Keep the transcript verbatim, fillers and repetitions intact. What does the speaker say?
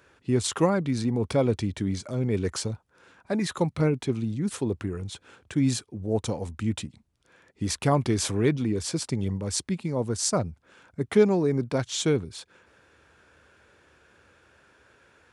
He ascribed his immortality to his own elixir, and his comparatively youthful appearance to his water of beauty, his countess readily assisting him by speaking of her son, a colonel in the Dutch service,